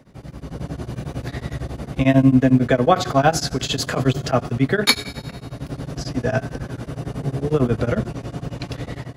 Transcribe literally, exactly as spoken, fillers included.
And then we've got a watch glass, which just covers the top of the beaker. See that a little bit better.